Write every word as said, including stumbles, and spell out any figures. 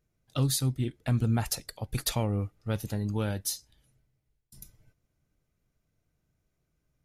Also be emblematic or pictorial rather than in words.